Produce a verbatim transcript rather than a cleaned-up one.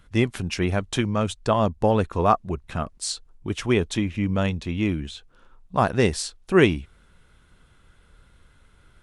The infantry have two most diabolical upward cuts, which we are too humane to use. Like this. Three.